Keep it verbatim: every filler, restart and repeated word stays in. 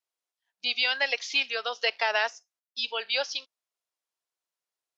Vivió en el exilio dos décadas y volvió cinco